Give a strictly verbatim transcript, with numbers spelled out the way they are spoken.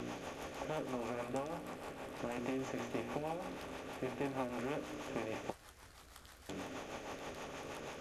third November nineteen sixty-four, fifteen hundred twenty-four.